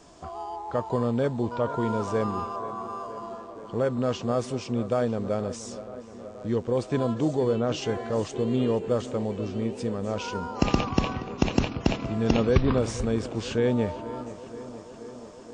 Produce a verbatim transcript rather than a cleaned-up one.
kako na nebu, tako i na zemlji. Hleb naš nasušni daj nam danas i oprosti nam dugove naše, kao što mi opraštamo dužnicima našim. I ne navedi nas na iskušenje,